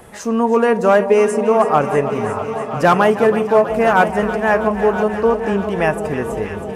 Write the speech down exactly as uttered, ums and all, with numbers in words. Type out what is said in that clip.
শূন্য গোলের জয় পেয়েছিল আর্জেন্টিনা। জামাইকার বিপক্ষে আর্জেন্টিনা এখন পর্যন্ত তিনটি ম্যাচ খেলেছে।